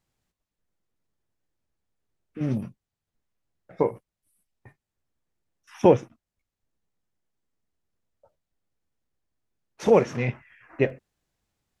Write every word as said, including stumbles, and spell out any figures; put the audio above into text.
うん。そう、そうです。そうですね。で、